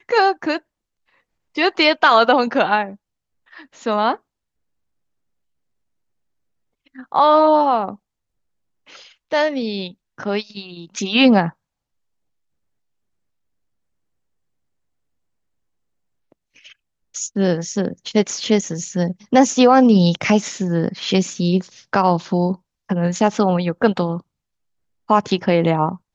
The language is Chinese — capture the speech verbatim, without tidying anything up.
可可觉得跌倒了都很可爱。什么？哦，但是你可以集运啊。是是，确确实是。那希望你开始学习高尔夫，可能下次我们有更多话题可以聊。